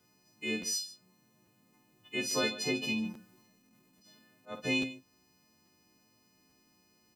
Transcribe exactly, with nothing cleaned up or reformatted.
It's, it's like taking a paint